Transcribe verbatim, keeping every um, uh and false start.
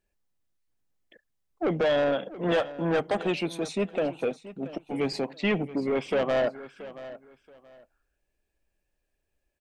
Eh ben, il n'y a, il n'y a pas que les jeux de société en fait. Vous pouvez sortir, vous pouvez faire, euh,